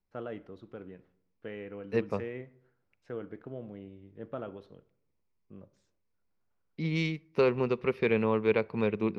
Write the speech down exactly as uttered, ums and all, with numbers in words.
saladito súper bien, pero el Epa. dulce se vuelve como muy empalagoso. No. Y todo el mundo prefiere no volver a comer dulce.